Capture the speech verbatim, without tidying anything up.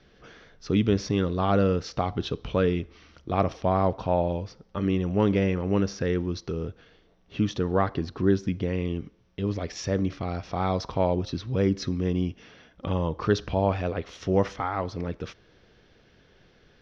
So you've been seeing a lot of stoppage of play, a lot of foul calls. I mean, in one game, I want to say it was the Houston Rockets Grizzly game. It was like seventy-five fouls called, which is way too many. Uh, Chris Paul had like four fouls in like the